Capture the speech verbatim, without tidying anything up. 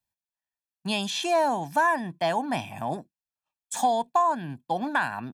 年少挽豆苗，初短東南